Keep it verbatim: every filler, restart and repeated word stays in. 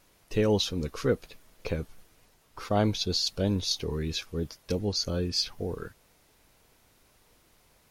Tales from the Crypt kept crime suspense stories for its double-sized horror.